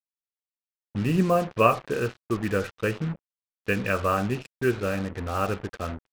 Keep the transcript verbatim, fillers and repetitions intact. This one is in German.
Niemand wagte es zu widersprechen, denn er war nicht für seine Gnade bekannt.